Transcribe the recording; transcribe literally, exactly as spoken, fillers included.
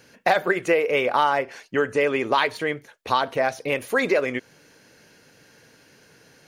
Everyday A I, your daily live stream, podcast, and free daily news.